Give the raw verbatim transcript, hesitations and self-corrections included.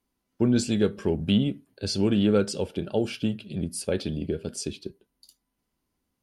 Bundesliga ProB, es wurde jeweils auf den Aufstieg in die zweite Liga verzichtet.